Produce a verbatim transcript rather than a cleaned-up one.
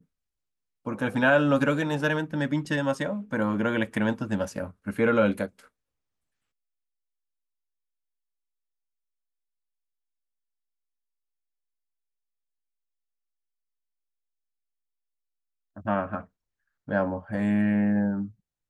Porque al final no creo que necesariamente me pinche demasiado, pero creo que el excremento es demasiado. Prefiero lo del cactus. Ajá, ajá. Veamos. eh,